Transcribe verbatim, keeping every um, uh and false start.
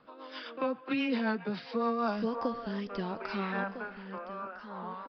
What we had before. Vocalfy dot com.